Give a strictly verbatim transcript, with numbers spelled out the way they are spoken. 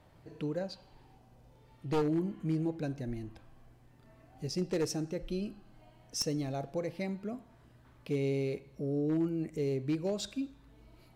lecturas de un mismo planteamiento. Es interesante aquí señalar, por ejemplo, que un eh, Vygotsky